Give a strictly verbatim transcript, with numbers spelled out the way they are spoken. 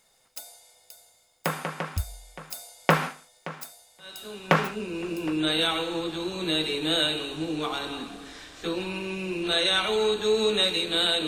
ثم يعودون لما نهوا عنه ثم يعودون لما